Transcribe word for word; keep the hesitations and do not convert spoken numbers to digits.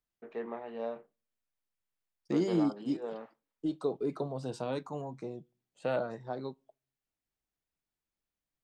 porque hay más allá, pues, de la Sí, y, vida. y, co- y como se sabe como que, o sea, es algo